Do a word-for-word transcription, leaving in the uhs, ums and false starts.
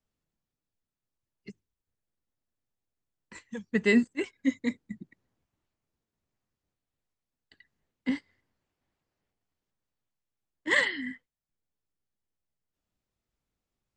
بتنسي؟